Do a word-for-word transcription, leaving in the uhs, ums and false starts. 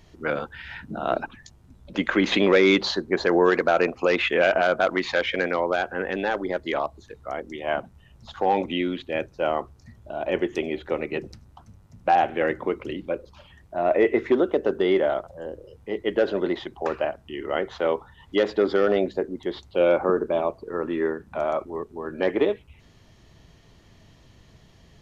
uh, uh, decreasing rates because they're worried about inflation, uh, about recession and all that. And, and now we have the opposite, right? We have strong views that uh, uh, everything is going to get bad very quickly. But uh, if you look at the data, uh, it, it doesn't really support that view, right? So yes, those earnings that we just uh, heard about earlier uh, were, were negative.